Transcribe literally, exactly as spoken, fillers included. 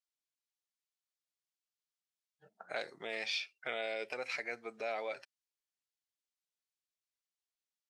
آه، ماشي، آه، تلات حاجات بتضيع وقت.